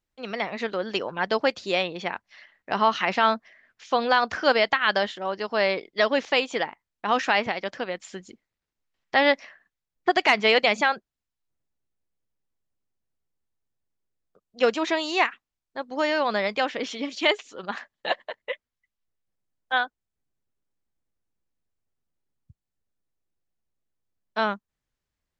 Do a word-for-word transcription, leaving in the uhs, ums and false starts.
你们两个是轮流嘛，都会体验一下。然后海上风浪特别大的时候，就会人会飞起来，然后摔起来就特别刺激。但是它的感觉有点像有救生衣呀、那不会游泳的人掉水直接淹死吗？嗯嗯